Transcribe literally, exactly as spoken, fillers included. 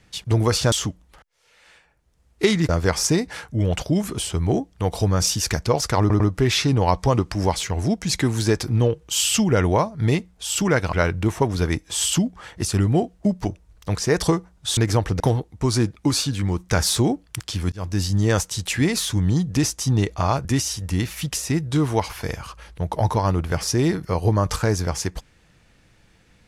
Donc voici un sou. Et il est un verset où on trouve ce mot, donc Romains six, quatorze, car le, le péché n'aura point de pouvoir sur vous, puisque vous êtes non sous la loi, mais sous la grâce. Là, deux fois vous avez sous, et c'est le mot oupo. Donc c'est être, c'est un exemple composé aussi du mot tasso, qui veut dire désigner, instituer, soumis, destiné à, décider, fixer, devoir faire. Donc encore un autre verset, Romains treize, verset